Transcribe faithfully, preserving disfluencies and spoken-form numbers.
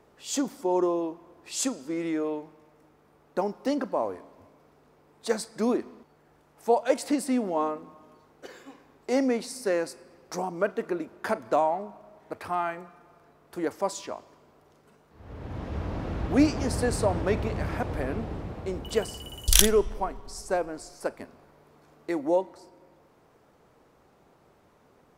shoot photo, shoot video. Don't think about it. Just do it. For H T C One, image sets dramatically cut down the time to your first shot. We insist on making it happen in just zero point seven seconds. It works